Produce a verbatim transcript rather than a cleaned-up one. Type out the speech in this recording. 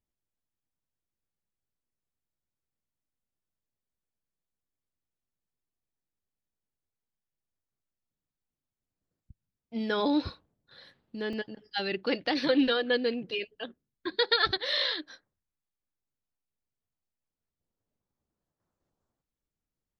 No, no, no, no. A ver, cuéntalo. No, no, no entiendo.